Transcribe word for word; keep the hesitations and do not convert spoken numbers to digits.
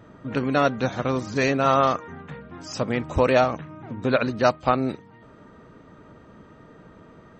دمنا دحر الزينة سمين كوريا بلع الجابان